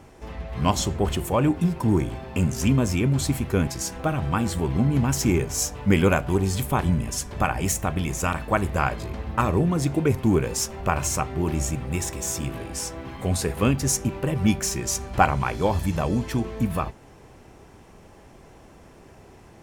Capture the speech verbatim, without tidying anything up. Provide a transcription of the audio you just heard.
Nosso portfólio inclui enzimas e emulsificantes para mais volume e maciez, melhoradores de farinhas para estabilizar a qualidade, aromas e coberturas para sabores inesquecíveis, conservantes e pré-mixes para maior vida útil e valor.